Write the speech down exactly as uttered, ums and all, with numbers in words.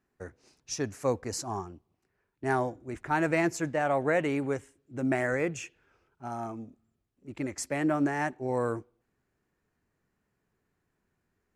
should focus on. Now, we've kind of answered that already with the marriage. Um, you can expand on that or